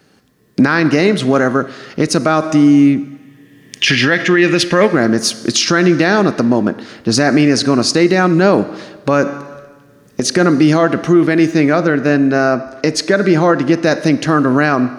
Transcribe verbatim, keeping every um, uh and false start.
nine games, whatever. It's about the trajectory of this program. It's it's trending down at the moment. Does that mean it's going to stay down? No, but it's going to be hard to prove anything other than uh, it's going to be hard to get that thing turned around